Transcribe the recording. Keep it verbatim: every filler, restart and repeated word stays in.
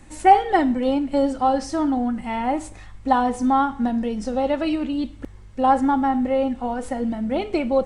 Cell membrane is also known as plasma membrane. So wherever you read plasma membrane or cell membrane, they both